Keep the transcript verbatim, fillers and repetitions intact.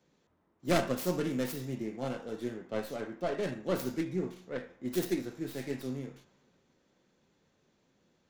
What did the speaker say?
Yeah, but somebody messaged me, they want an urgent reply, so I replied them. What's the big deal, right? It just takes a few seconds only.